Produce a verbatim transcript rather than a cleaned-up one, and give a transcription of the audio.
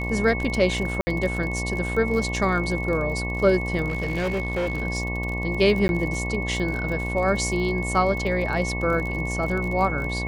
His reputation for indifference to the frivolous charms of girls clothed him with a noble coldness, and gave him the distinction of a far-seen, solitary iceberg in southern waters.